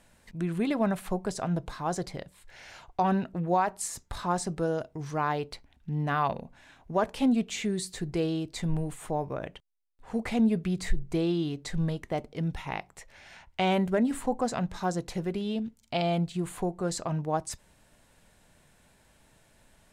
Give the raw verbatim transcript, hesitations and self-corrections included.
We really want to focus on the positive, on what's possible right now. What can you choose today to move forward? Who can you be today to make that impact? And when you focus on positivity and you focus on what's